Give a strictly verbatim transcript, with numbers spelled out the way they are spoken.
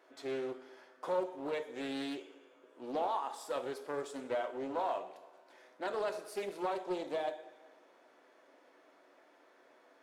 to cope with the loss of this person that we loved. Nonetheless, it seems likely that